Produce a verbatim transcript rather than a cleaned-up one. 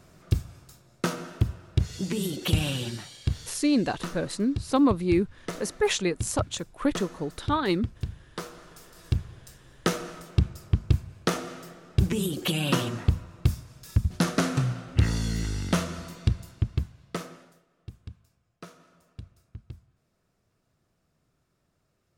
B-Game. Seen that person, some of you, especially at such a critical time. B-Game.